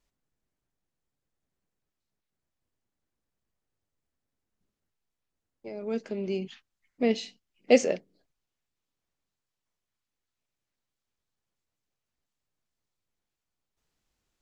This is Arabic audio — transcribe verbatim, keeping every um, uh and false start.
يا ويلكم دير. ماشي، اسأل.